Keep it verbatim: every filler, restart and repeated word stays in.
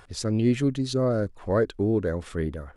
This unusual desire quite awed Elfrida.